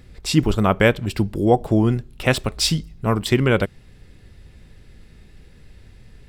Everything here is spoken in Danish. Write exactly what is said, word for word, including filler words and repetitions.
ti procent rabat, hvis du bruger koden Kasper ti, når du tilmelder dig.